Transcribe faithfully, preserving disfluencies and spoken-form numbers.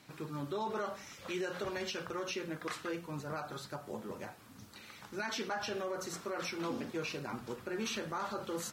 kulturno dobro i da to neće proći jer ne postoji konzervatorska podloga. Znači, bačen novac iz proračuna opet još jedan put. Previše bahatosti